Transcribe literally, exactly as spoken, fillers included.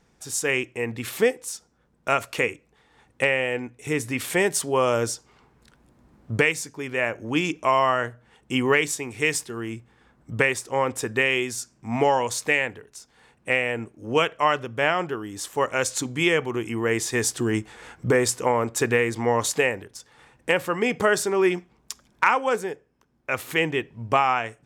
to say in defense of Kate. And his defense was basically that we are erasing history based on today's moral standards. And what are the boundaries for us to be able to erase history based on today's moral standards? And for me personally, I wasn't offended by